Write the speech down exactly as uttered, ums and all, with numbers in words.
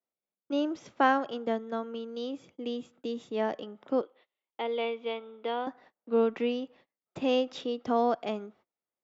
Names found in the nominees' list this year include Alexander Guthrie, Tay Chee Toh and